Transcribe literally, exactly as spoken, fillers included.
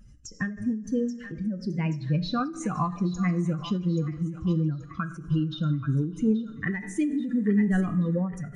Inattentive, it helps with digestion, so oftentimes your children will be complaining of constipation, bloating, and that's simply because they need a lot more water.